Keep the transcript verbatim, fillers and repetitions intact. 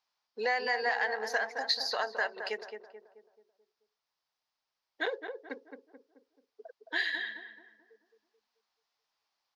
لا لا لا أنا ما سألتكش السؤال ده قبل كده.